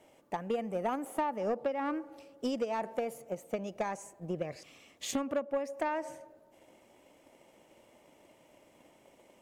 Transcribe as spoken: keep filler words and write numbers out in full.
también de danza, de ópera y de artes escénicas diversas. Son propuestas